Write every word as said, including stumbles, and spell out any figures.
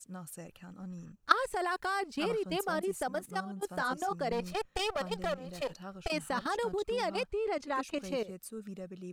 આ સલાહકાર જે રીતે મારી સમસ્યાઓનો સામનો કરે છે તે મને ગમે છે. તે સહાનુભૂતિ અને ધીરજ રાખે છે.